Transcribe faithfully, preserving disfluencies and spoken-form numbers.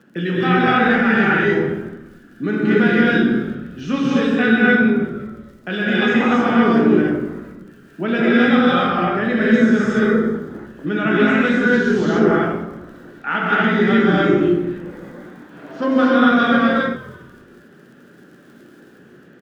اللي وقع عليه من قبل جزء الأمن الذي أصبح صحراء والذي لا يقع كلمة يستفسر من رئيس مجلس الشورى عبد الحميد الغامدي ثم